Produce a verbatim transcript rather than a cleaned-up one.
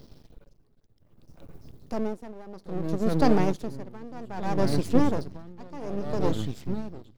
También saludamos con mucho gusto al maestro Servando Alvarado Cisneros, académico de Cisneros.